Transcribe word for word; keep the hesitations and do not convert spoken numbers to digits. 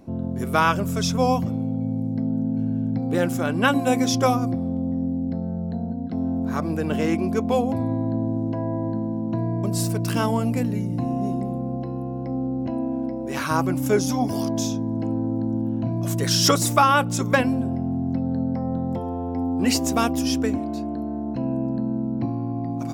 Wir waren verschworen, wären füreinander gestorben, haben den Regen gebogen, uns Vertrauen geliehen. Wir haben versucht, auf der Schussfahrt zu wenden. Nichts war zu spät, aber